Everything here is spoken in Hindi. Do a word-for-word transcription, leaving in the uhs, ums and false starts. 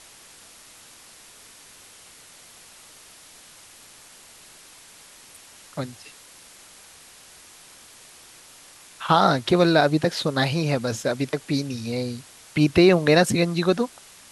कौन सी? हाँ, केवल अभी तक सुना ही है, बस अभी तक पी नहीं है। पीते ही होंगे ना सीएनजी को तो।